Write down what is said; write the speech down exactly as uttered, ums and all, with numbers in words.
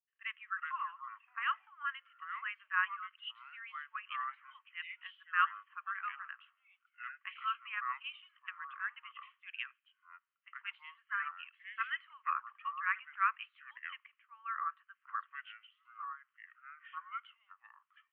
But if you recall, I also wanted to display the value of each series point in the tooltip as the mouse is hovered over them. I closed the application and returned to Visual Studio. I switched to Design View. From the toolbox, I'll drag and drop a tooltip controller onto the form. From the toolbox,